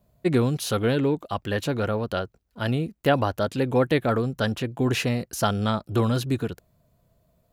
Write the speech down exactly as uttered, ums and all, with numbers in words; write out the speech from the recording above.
तें घेवन सगळे लोक आपल्याच्या घरा वतात आनी त्या भातांतले गोटे काडून ताचें गोडशें, सान्नां, दोणसबी करतात.